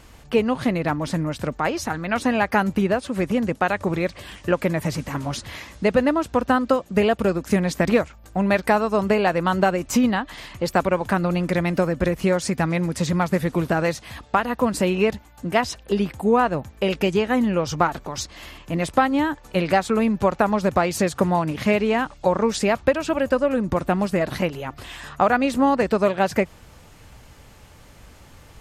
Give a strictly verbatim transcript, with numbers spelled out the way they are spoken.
que no generamos en nuestro país, al menos en la cantidad suficiente para cubrir lo que necesitamos. Dependemos, por tanto, de la producción exterior, un mercado donde la demanda de China está provocando un incremento de precios y también muchísimas dificultades para conseguir gas licuado, el que llega en los barcos. En España, el gas lo importamos de países como Nigeria o Rusia, pero sobre todo lo importamos de Argelia. Ahora mismo, de todo el gas que